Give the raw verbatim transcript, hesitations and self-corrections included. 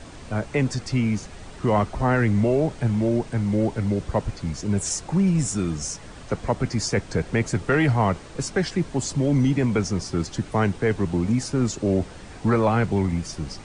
uh, entities who are acquiring more and more and more and more properties, and it squeezes the property sector. It makes it very hard, especially for small, medium businesses, to find favorable leases or reliable leases.